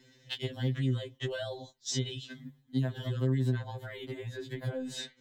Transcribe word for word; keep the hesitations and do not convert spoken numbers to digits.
It might be like twelve city. Yeah, the reason I'm off for eight days is because